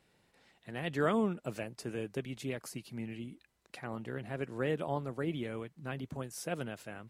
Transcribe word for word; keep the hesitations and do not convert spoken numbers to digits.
And add your own event to the W G X C community calendar and have it read on the radio at ninety point seven F M